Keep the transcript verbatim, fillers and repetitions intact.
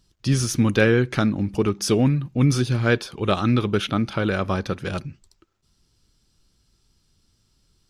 Dieses Modell kann um Produktion, Unsicherheit oder andere Bestandteile erweitert werden.